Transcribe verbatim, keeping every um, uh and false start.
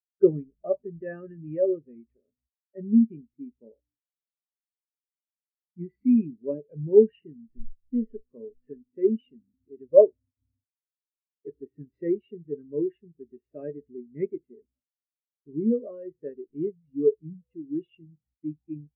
going up and down in the elevator and meeting people. You see what emotions and physical sensations it evokes. If the sensations and emotions are decidedly negative, realize that it is your intuition speaking